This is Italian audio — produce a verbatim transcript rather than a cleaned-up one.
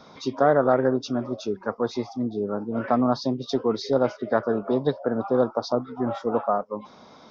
La città era larga dieci metri circa, poi si stringeva, diventando una semplice corsia lastricata di pietre che permetteva il passaggio di un solo carro.